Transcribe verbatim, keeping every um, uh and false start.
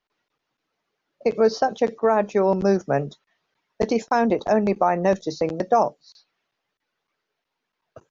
It was such a gradual movement that he found it only by noticing the dots.